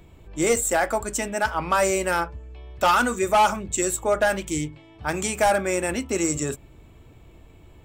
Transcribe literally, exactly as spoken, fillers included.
ఏ శాఖకు చెందిన అమ్మాయి అయినా తాను వివాహం చేసుకోవటానికి అంగీకారమేనని తెలియజేస్తుంది.